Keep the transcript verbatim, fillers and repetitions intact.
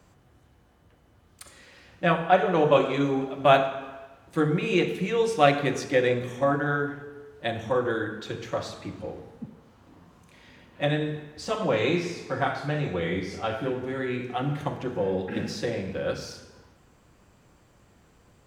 Now, I don't know about you, but for me, it feels like it's getting harder and harder to trust people. And in some ways, perhaps many ways, I feel very uncomfortable in saying this.